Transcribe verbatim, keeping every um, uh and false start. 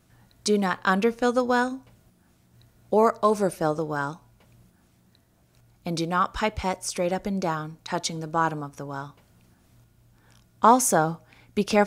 Do not underfill the well or overfill the well, and do not pipette straight up and down, touching the bottom of the well. Also, be careful